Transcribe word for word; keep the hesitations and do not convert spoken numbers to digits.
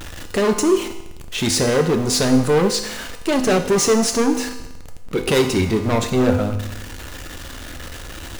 "Katy," she said in the same voice, "get up this instant." But Katy did not hear her.